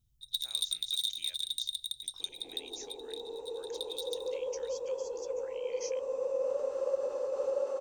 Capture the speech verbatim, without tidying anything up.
Thousands of Kievans, including many children, were exposed to dangerous doses of radiation.